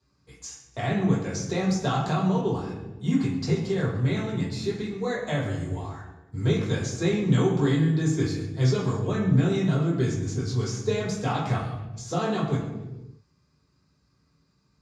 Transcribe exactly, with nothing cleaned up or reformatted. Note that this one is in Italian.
And with the Stamps dot com mobile app, you can take care of mailing and shipping wherever you are. Make the same no-brainer decision as over one million other businesses with Stamps dot com. Sign up with